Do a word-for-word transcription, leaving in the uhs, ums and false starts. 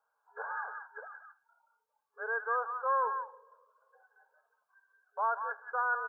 मेरे दोस्तों, पाकिस्तान